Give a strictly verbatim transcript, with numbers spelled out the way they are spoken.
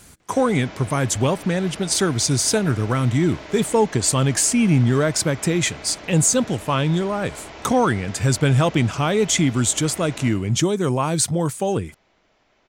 Corient provides wealth management services centered around you. They focus on exceeding your expectations and simplifying your life. Corient has been helping high achievers just like you enjoy their lives more fully.